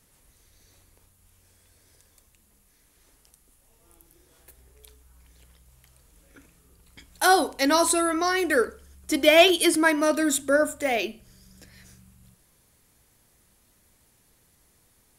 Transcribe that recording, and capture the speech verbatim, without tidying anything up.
Oh, and also a reminder, today is my mother's birthday.